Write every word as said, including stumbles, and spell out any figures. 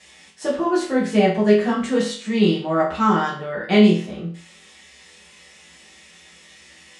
Suppose, for example, they come to a stream or a pond or anything.